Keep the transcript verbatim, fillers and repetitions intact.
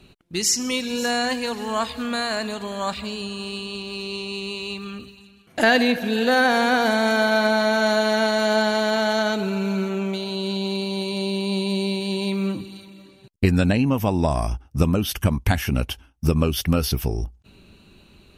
بسم الله الرحمن الرحيم ألف لام ميم. In the name of Allah, the most compassionate, the most merciful.